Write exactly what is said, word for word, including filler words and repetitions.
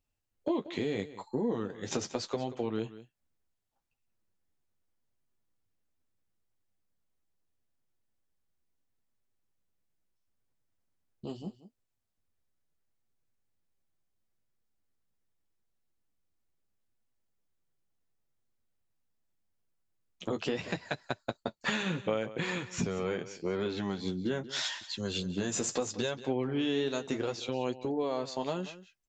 Ok, cool. Et ça se passe comment pour lui? Mhm. Ok, ouais, c'est vrai, c'est vrai, j'imagine bien, j'imagine bien. Et ça se passe bien pour lui, l'intégration et tout à son âge?